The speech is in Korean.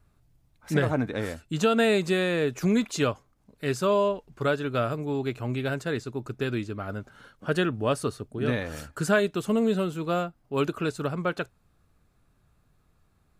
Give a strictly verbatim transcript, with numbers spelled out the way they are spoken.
생각하는데 네. 예. 이전에 이제 중립 지역에서 브라질과 한국의 경기가 한 차례 있었고 그때도 이제 많은 화제를 모았었었고요. 네. 그 사이 또 손흥민 선수가 월드 클래스로 한 발짝